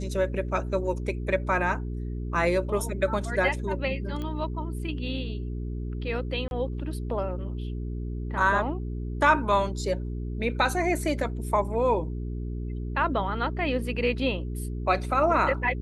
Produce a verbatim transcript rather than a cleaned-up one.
a gente vai preparar, que eu vou ter que preparar. Aí eu, pra eu saber a quantidade que eu vou Dessa vez eu não vou conseguir, porque eu tenho outros planos. Tá Ah, bom? tá bom, tia. Me passa a receita, por favor. Tá bom, anota aí os ingredientes. Pode Você falar. vai